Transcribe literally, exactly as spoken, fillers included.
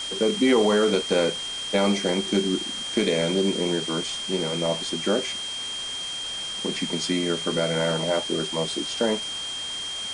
But be aware that that downtrend could could end in, in reverse, you know, in the opposite direction. Which you can see here for about an hour and a half, there was mostly strength.